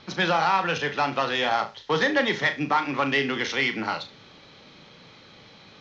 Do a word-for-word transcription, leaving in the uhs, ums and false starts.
Das miserable Stück Land, was ihr hier habt. Wo sind denn die fetten Banken, von denen du geschrieben hast?